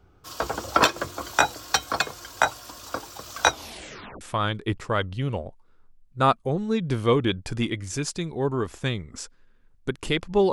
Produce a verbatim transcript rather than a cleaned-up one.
Find a tribunal not only devoted to the existing order of things, but capable